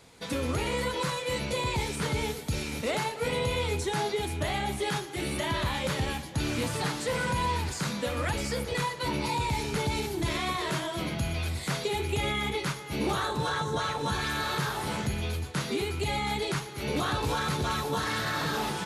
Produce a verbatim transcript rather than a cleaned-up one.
The rhythm when you're dancing, every inch of your special desire. You're such a rush, the rush is never ending now. You get it, wow, wow, wow, wow. You get it, wow, wow, wow, wow.